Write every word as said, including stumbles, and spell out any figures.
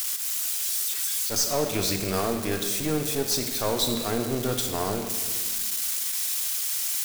Das Audiosignal wird vierundvierzigtausendeinhundert Mal